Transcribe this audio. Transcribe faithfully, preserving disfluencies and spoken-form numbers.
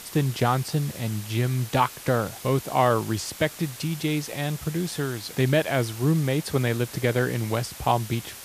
Justin Johnson and Jim Doctor. Both are respected D Js and producers. They met as roommates when they lived together in West Palm Beach,